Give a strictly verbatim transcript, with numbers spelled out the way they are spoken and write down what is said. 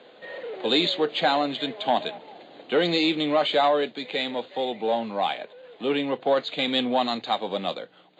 Police were challenged and taunted. During the evening rush hour, it became a full-blown riot. Looting reports came in one on top of another.